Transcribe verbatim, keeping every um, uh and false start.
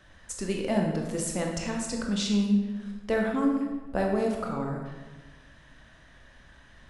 To the end of this fantastic machine, there hung, by way of car,